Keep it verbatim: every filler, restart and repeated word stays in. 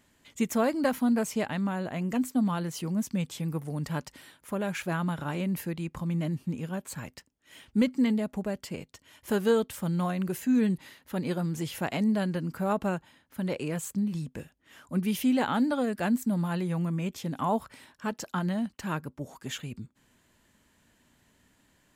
Sie zeugen davon, dass hier einmal ein ganz normales junges Mädchen gewohnt hat, voller Schwärmereien für die Prominenten ihrer Zeit. Mitten in der Pubertät, verwirrt von neuen Gefühlen, von ihrem sich verändernden Körper, von der ersten Liebe. Und wie viele andere ganz normale junge Mädchen auch, hat Anne Tagebuch geschrieben.